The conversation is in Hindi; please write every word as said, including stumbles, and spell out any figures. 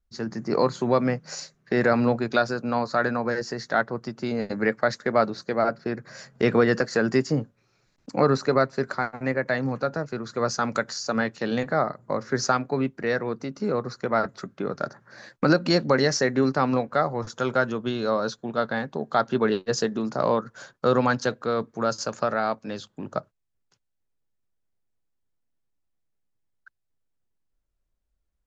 चलती थी। और सुबह में फिर हम लोग की क्लासेस नौ साढ़े नौ बजे से स्टार्ट होती थी ब्रेकफास्ट के बाद, उसके बाद फिर एक बजे तक चलती थी। और उसके बाद फिर खाने का टाइम होता था, फिर उसके बाद शाम का समय खेलने का, और फिर शाम को भी प्रेयर होती थी और उसके बाद छुट्टी होता था। मतलब कि एक बढ़िया शेड्यूल था हम लोग का हॉस्टल का, जो भी अ, स्कूल का कहें तो काफी बढ़िया शेड्यूल था। और रोमांचक अ, पूरा सफर रहा अपने स्कूल का।